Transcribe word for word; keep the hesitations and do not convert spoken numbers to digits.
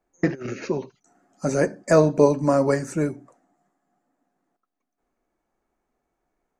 a little as I elbowed my way through.